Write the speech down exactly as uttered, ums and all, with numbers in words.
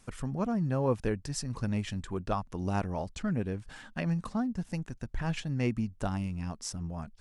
but from what I know of their disinclination to adopt the latter alternative, I am inclined to think that the passion may be dying out somewhat.